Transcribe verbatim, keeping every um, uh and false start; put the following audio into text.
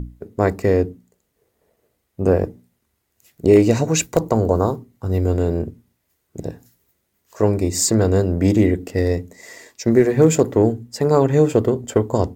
막 이렇게 네 얘기하고 싶었던 거나 아니면은 네 그런 게 있으면은 미리 이렇게 준비를 해오셔도 생각을 해오셔도 좋을 것 같아요.